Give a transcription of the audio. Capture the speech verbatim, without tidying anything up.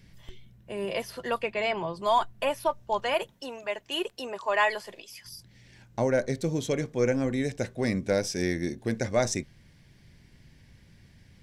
eh, es lo que queremos, ¿no? Eso, poder invertir y mejorar los servicios. Ahora, estos usuarios podrán abrir estas cuentas, eh, cuentas básicas.